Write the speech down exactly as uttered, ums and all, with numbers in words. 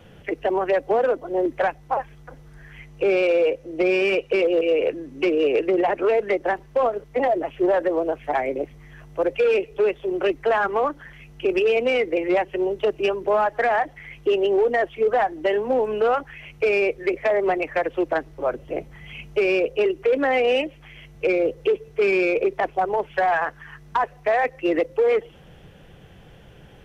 Estamos de acuerdo con el traspaso eh, de, eh, de, de la red de transporte a la ciudad de Buenos Aires, porque esto es un reclamo que viene desde hace mucho tiempo atrás y ninguna ciudad del mundo eh, deja de manejar su transporte. Eh, el tema es eh, este esta famosa acta que después